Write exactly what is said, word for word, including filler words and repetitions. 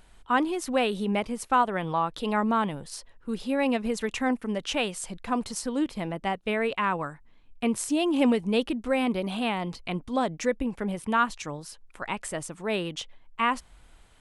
On his way he met his father-in-law, King Armanus, who, hearing of his return from the chase, had come to salute him at that very hour, and seeing him with naked brand in hand and blood dripping from his nostrils, for excess of rage, asked